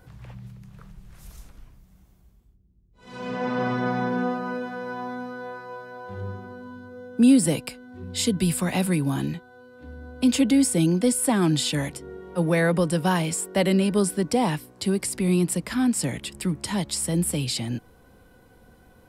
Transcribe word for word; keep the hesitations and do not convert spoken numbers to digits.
Music should be for everyone. Introducing this Sound Shirt, a wearable device that enables the deaf to experience a concert through touch sensation.